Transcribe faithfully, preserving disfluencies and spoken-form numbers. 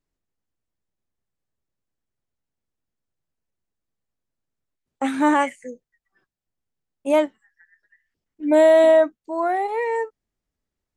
Ajá, sí. Y él, ¿me puede?